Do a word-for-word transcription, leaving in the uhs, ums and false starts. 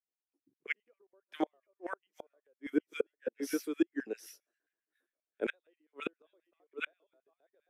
Well, you go to work tomorrow. Work, you said, I got to do this, I got to do this with eagerness. And that lady over there, over there, I got to